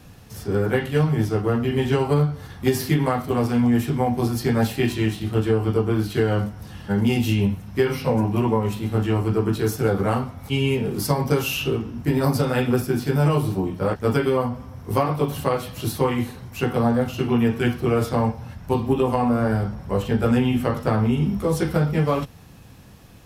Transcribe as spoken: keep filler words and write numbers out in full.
region, jest Zagłębie Miedziowe. Jest firma, która zajmuje siódmą pozycję na świecie, jeśli chodzi o wydobycie miedzi, pierwszą lub drugą, jeśli chodzi o wydobycie srebra. I są też pieniądze na inwestycje, na rozwój. Tak? Dlatego warto trwać przy swoich przekonaniach, szczególnie tych, które są podbudowane właśnie danymi faktami i konsekwentnie walczyć.